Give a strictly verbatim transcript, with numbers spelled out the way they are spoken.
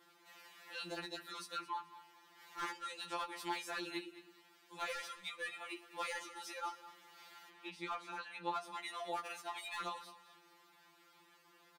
Tell that in the first month. I'm doing the job, it's my salary. Why I should give to anybody? Why I should say wrong? It's your salary, boss, money, no water is coming in your house.